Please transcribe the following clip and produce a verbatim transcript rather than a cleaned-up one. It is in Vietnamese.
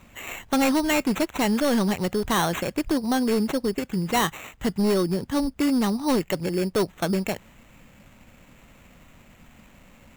Và ngày hôm nay thì chắc chắn rồi, Hồng Hạnh và Thu Thảo sẽ tiếp tục mang đến cho quý vị thính giả thật nhiều những thông tin nóng hổi cập nhật liên tục. Và bên cạnh